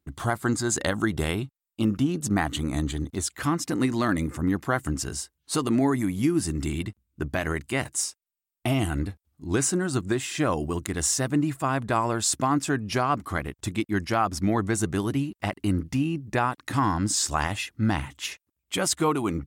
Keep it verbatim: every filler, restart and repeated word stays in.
Preferences every day? Indeed's matching engine is constantly learning from your preferences, so the more you use Indeed, the better it gets. And listeners of this show will get a seventy-five dollars sponsored job credit to get your jobs more visibility at Indeed.com slash match. Just go to Indeed.